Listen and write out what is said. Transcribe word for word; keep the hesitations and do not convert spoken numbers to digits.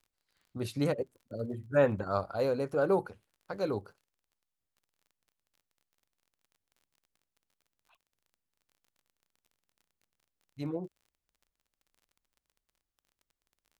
مش ليها اسم، آه، مش براند، اه ايوه، اللي هي بتبقى لوكال، حاجه لوكال. دي ممكن.